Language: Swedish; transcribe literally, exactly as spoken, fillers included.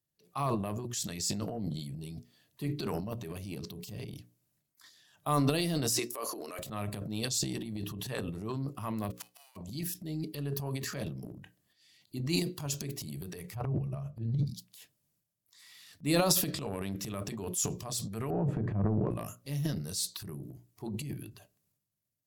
Alla vuxna i sin omgivning tyckte de att det var helt okej. Andra i hennes situation har knarkat ner sig, rivit hotellrum, hamnat på avgiftning eller tagit självmord. I det perspektivet är Carola unik. Deras förklaring till att det gått så pass bra för Carola är hennes tro på Gud.